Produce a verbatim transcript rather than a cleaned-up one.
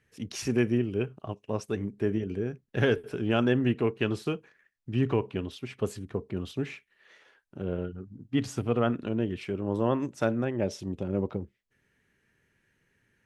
İkisi de değildi. Atlas da Hint de değildi. Evet, dünyanın en büyük okyanusu Büyük Okyanusmuş, Pasifik Okyanusmuş. Ee, bir sıfır ben öne geçiyorum. O zaman senden gelsin bir tane bakalım.